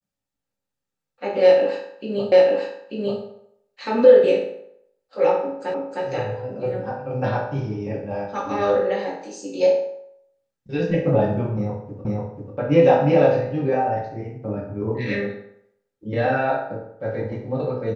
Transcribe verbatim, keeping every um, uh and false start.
ada lah ini ini humble dia kalau aku kata Ya, bilang. rendah, rendah hati, rendah hati. Oh, rendah hati sih dia. Terus dia ke Bandung nih waktu itu. Waktu itu. Kan dia dia live stream juga, live stream ke Bandung. Mm-mm. Dia P- PVJ Kumur atau